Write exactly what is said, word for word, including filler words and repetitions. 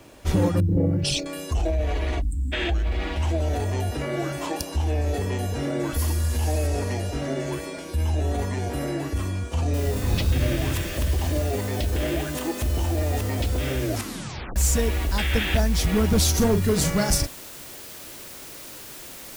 Sit at the bench where the strokers rest.